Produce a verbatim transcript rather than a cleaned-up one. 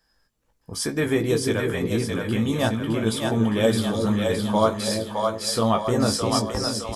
Você deveria ser aprendido que miniaturas com mulheres usando decotes são apenas isso.